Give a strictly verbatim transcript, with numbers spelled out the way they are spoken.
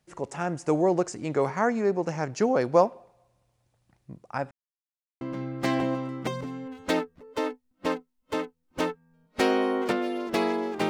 difficult times, the world looks at you and go, how are you able to have joy? Well, I've